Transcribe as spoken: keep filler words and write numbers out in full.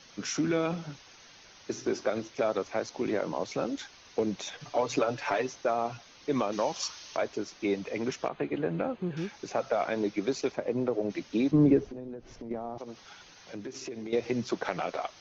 Und Schüler ist es ganz klar das Highschool-Jahr im Ausland. Und Ausland heißt da immer noch weitestgehend englischsprachige Länder. Mhm. Es hat da eine gewisse Veränderung gegeben jetzt in den letzten Jahren. Ein bisschen mehr hin zu Kanada.